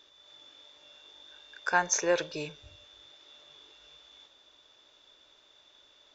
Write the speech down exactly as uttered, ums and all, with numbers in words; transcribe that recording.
канцлер ги